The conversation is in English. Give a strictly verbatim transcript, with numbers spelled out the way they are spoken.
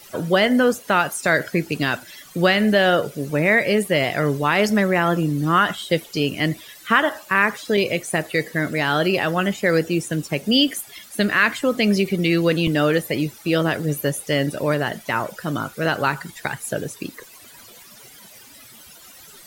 when those thoughts start creeping up, when the, where is it? Or why is my reality not shifting? And how to actually accept your current reality. I want to share with you some techniques, some actual things you can do when you notice that you feel that resistance or that doubt come up, or that lack of trust, so to speak.